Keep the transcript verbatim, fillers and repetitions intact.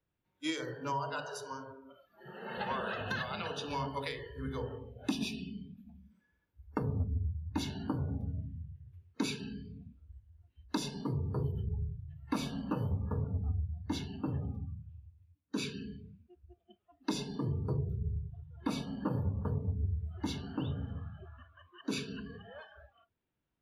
Yeah, no, I got this one. All right, no, I know what you want. Okay, here we go.